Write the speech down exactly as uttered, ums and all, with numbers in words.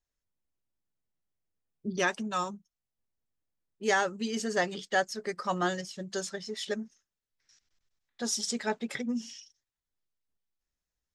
Ja, genau. Ja, wie ist es eigentlich dazu gekommen? Ich finde das richtig schlimm, dass sich die gerade bekriegen.